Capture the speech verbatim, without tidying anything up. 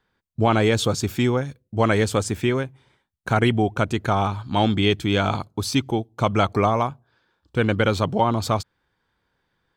Bwana Yesu asifiwe. Bwana Yesu asifiwe. Karibu katika maombi yetu ya usiku kabla ya kulala. Twende mbele za Bwana sasa.